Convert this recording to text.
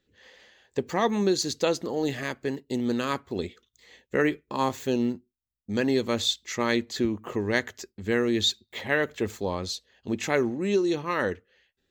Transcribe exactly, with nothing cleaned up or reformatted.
The problem is this doesn't only happen in monopoly. Very often, many of us try to correct various character flaws, and we try really hard.